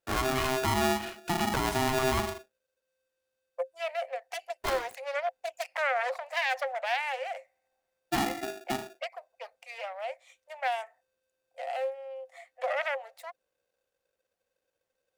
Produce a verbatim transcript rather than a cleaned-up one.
Tất nhiên ấy, là Tết nó cười, tự nhiên nó Tết nó cười nó không tha cho một ai ấy. Tết Tết cũng kiểu kiểu ấy, nhưng mà, ờ, đỡ hơn một chút.